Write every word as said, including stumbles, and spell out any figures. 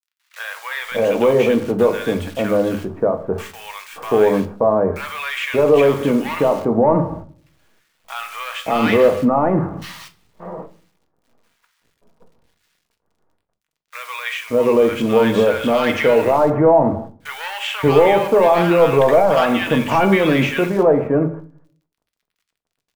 Uh, way of introduction, and then into chapter four and five. Revelation chapter one and verse nine. Revelation one verse nine says, I, John, who also am your brother and companion in tribulation,